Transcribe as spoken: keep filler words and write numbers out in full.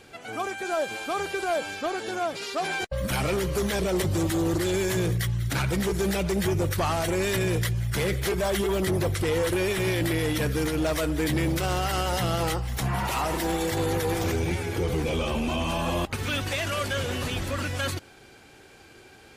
நரலுது நரலுது ஊரு நடுங்குது நடுங்குது பாரு கேக்குதா இவன் இந்த பேரு நீ எதிரில வந்து நின்னா யாரு விடலாமா பேரோடு நீ கொடுத்த